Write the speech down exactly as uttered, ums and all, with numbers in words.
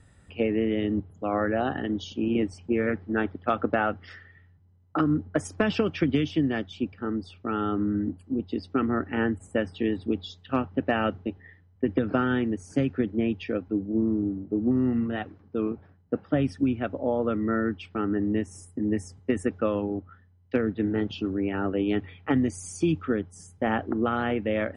located in Florida, and she is here tonight to talk about um, a special tradition that she comes from, which is from her ancestors, which talked about the, the divine, the sacred nature of the womb, the womb that the the place we have all emerged from in this in this physical third dimensional reality, and, and the secrets that lie there,